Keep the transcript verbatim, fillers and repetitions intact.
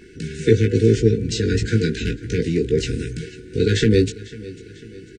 废话不多说，先来看看他到底有多强大。我在上面。